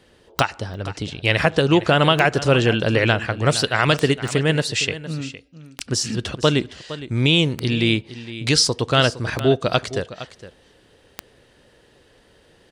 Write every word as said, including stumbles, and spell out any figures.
قعتها لما تيجي يعني حتى لوكا أنا ما قعدت أتفرج الإعلان حقه نفس عملت الفيلمين نفس الشيء بس بتحط لي مين اللي قصته كانت محبوكة أكتر